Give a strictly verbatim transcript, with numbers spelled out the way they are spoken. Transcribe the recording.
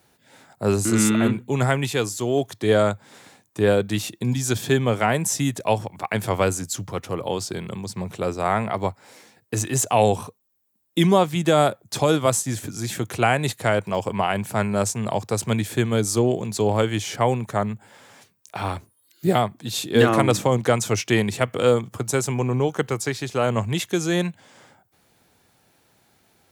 Also es mhm. ist ein unheimlicher Sog, der, der dich in diese Filme reinzieht, auch einfach, weil sie super toll aussehen, muss man klar sagen. Aber es ist auch immer wieder toll, was die sich für Kleinigkeiten auch immer einfallen lassen, auch dass man die Filme so und so häufig schauen kann. Ah, ja, ich äh, ja. kann das voll und ganz verstehen. Ich habe äh, Prinzessin Mononoke tatsächlich leider noch nicht gesehen.